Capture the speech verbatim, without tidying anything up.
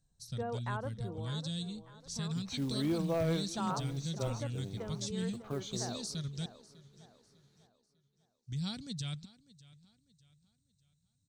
सरदली बैठक बुलाई जाएगी। सैद्धांतिक तौर पर मुखबिर से जातिगत जनगणना के पक्ष में है, इसलिए सरदली बिहार में जाति